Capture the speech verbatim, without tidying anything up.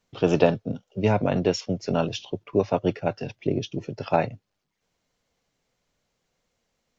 Präsidenten, wir haben ein dysfunktionales Strukturfabrikat der Pflegestufe drei.